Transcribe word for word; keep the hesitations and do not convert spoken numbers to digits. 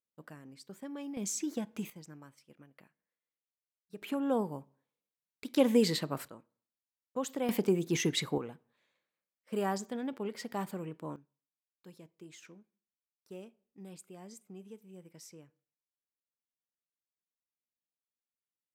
το κάνεις. Το θέμα είναι εσύ γιατί θες να μάθεις γερμανικά. Για ποιο λόγο. Τι κερδίζεις από αυτό. Πώς τρέφεται η δική σου η ψυχούλα. Χρειάζεται να είναι πολύ ξεκάθαρο λοιπόν το γιατί σου και να εστιάζεις την ίδια τη διαδικασία.